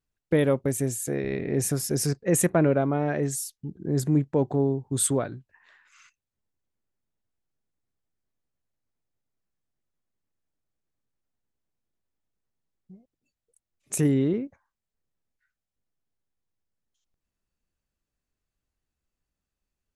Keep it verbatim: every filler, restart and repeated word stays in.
pero pues es, eh, esos- esos- ese panorama es, es muy poco usual. Sí,